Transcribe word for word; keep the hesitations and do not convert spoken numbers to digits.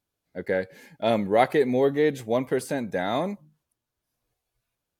Okay. Um, Rocket Mortgage, one percent down.